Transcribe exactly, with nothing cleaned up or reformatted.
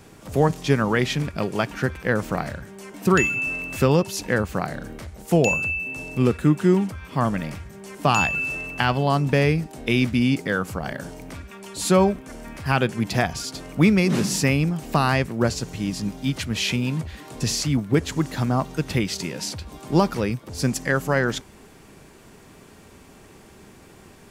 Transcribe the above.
fourth generation electric air fryer. three. Philips air fryer. four. Lukuku Harmony. five. Avalon Bay A B air fryer. So, how did we test? We made the same five recipes in each machine to see which would come out the tastiest. Luckily, since air fryers